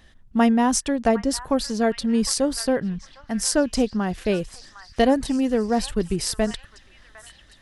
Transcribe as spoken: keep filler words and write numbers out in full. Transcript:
My Master, thy discourses are to me so certain, and so take my faith, that unto me the rest would be spent.